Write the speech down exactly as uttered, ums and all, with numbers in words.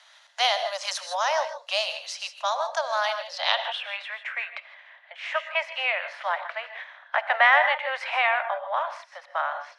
Then, with his wild gaze, he followed the line of his adversary's retreat and shook his ears slightly, like a man in whose hair a wasp has buzzed.